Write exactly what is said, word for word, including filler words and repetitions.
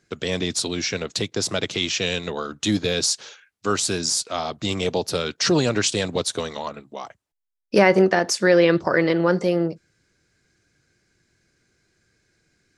the Band-Aid solution of take this medication or do this versus uh, being able to truly understand what's going on and why. Yeah, I think that's really important. And one thing